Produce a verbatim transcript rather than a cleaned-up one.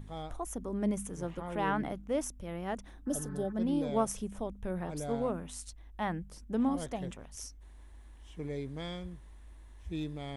possible ministers of the crown at this period, Mister Daubeny was, he thought, perhaps the worst and the most dangerous.